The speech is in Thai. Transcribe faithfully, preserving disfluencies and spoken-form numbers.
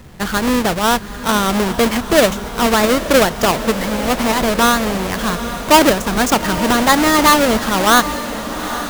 นะคะมีแบบว่าเหมือนเป็นแพ็กเกจเอาไว้ตรวจเจาะภูมิแพ้ว่าแพ้อะไรบ้างอะไรอย่างเงี้ยค่ะก็เดี๋ยวสามารถสอบถามพยาบาลด้านหน้าได้เลยค่ะว่า